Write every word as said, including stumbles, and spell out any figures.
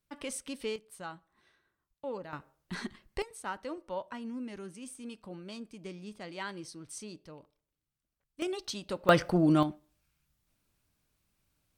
Che schifezza! Ora, pensate un po' ai numerosissimi commenti degli italiani sul sito. Ve ne cito qualcuno.